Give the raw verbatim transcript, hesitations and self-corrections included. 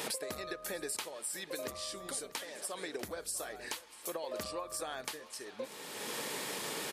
Their independence cards, even their shoes and pants. I made a website with all the drugs I invented.